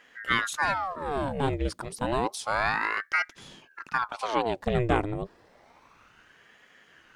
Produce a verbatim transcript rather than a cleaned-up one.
На английском становится на протяжении календарного